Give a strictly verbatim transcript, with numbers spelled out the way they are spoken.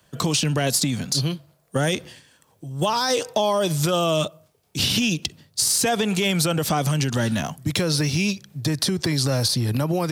coaching Brad Stevens, mm-hmm. right? Why are the Heat seven games under five hundred right now? Because the Heat did two things last year. Number one,